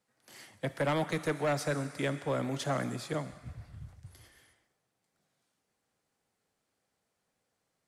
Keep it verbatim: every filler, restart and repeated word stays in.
Esperamos que este pueda ser un tiempo de mucha bendición.